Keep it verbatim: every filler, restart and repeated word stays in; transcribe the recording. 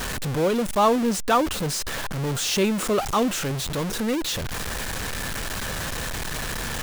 To boil a fowl is doubtless a most shameful outrage done to nature.